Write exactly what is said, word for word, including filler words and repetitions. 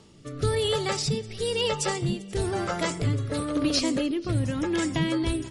কৈলাসে ফিরে চলে তো কাঠাকো বিষাদের বরণ ডালাই।